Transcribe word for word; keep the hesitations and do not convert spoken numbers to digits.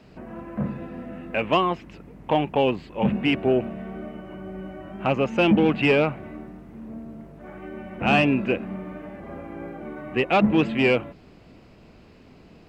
A vast concourse of people has assembled here, and the atmosphere